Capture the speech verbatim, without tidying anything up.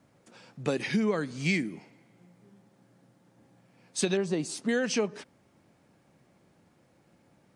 but who are you? So there's a spiritual